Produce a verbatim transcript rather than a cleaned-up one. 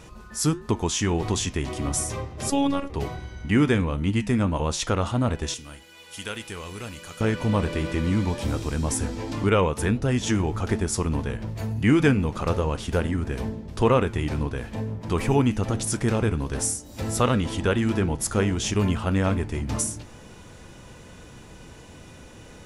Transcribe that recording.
すっと腰を落としていきます。そうなると龍電は右手が回しから離れてしまい、左手は裏に抱え込まれていて身動きが取れません。裏は全体重をかけて反るので、龍電の体は左腕取られているので土俵に叩きつけられるのです。さらに左腕も使い後ろに跳ね上げています。